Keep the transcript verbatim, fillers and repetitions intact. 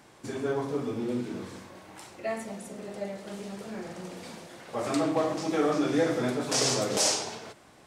seis de agosto del dos mil veintidós. Gracias, secretario. Continúo con la reunión. Pasando al cuarto punto de orden del día, referente a asuntos varios.